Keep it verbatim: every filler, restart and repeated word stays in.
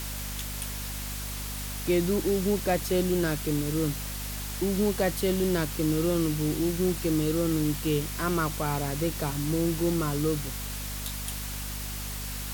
Kedu ugwu kacha elu na Cameroon? Ugwu kacha elu na Cameroon bụ ugwu Cameroon nke a makwaara dịka Mongo Malobo.